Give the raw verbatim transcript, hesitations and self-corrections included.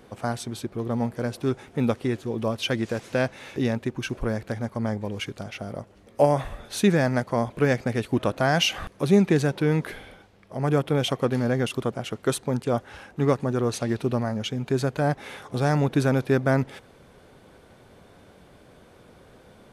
A Fársziviszi programon keresztül mind a két oldalt segítette ilyen típusú projekteknek a megvalósítására. A szíve ennek a projektnek egy kutatás. Az intézetünk a Magyar Tudományos Akadémia Regionális Kutatások Központja, Nyugat-Magyarországi Tudományos Intézete az elmúlt tizenöt évben